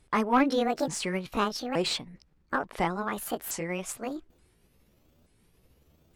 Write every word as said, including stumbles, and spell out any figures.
I warned you against your infatuation. Oh, fellow, I said seriously.